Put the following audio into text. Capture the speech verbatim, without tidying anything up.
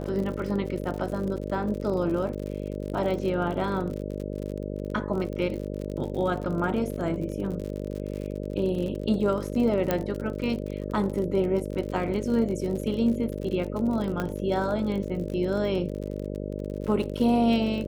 pues una persona que está pasando tanto dolor para llevar a, a cometer o, o a tomar esta decisión. Eh, y yo sí, de verdad, yo creo que antes de respetarle su decisión sí le insistiría como demasiado en el sentido de ¿por qué?